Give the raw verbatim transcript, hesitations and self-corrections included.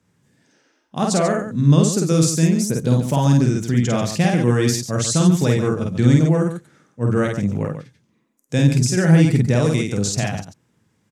Odds are, most of those things that don't fall into the three jobs categories are some flavor of doing the work or directing the work. Then consider how you could delegate those tasks.